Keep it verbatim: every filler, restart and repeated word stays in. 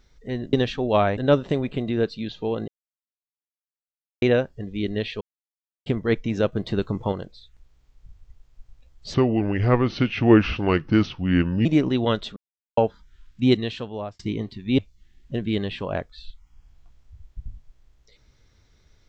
and initial y. Another thing we can do that's useful in data and v initial, we can break these up into the components. So when we have a situation like this, we immediately want to resolve v initial velocity into v and v initial x.